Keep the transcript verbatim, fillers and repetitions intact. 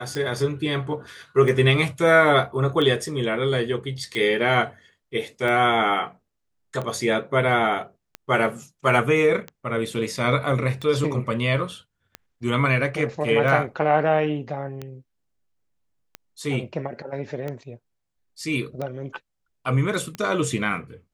hace, hace un tiempo, pero que tenían esta, una cualidad similar a la de Jokic, que era esta capacidad para, para, para ver, para visualizar al resto de sus Sí, compañeros de una manera de que, que forma tan era, clara y tan, tan sí, que marca la diferencia, sí, totalmente. a mí me resulta alucinante.